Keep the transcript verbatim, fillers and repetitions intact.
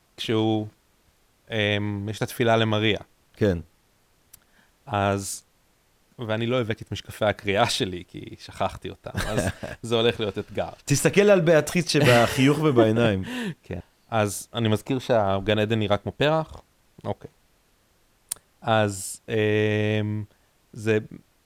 כשהוא, יש את התפילה למריה. כן. אז, ואני לא הבאתי את משקפי הקריאה שלי, כי שכחתי אותם, אז זה הולך להיות אתגר. תסתכל על ביאטריס שבחיוך ובעיניים. כן. אז אני מזכיר שהגן עדן נראה כמו פרח. אוקיי. אז זה